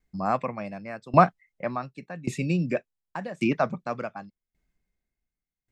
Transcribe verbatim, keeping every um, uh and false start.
sama permainannya. Cuma emang kita di sini nggak ada sih tabrak-tabrakan.